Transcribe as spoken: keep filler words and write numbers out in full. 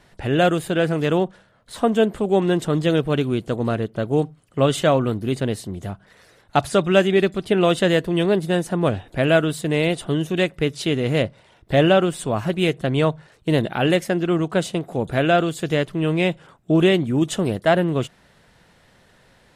벨라루스를 상대로 선전포고 없는 전쟁을 벌이고 있다고 말했다고 러시아 언론들이 전했습니다. 앞서 블라디미르 푸틴 러시아 대통령은 지난 삼월 벨라루스 내의 전술핵 배치에 대해 벨라루스와 합의했다며 이는 알렉산드르 루카셴코 벨라루스 대통령의 오랜 요청에 따른 것입니다.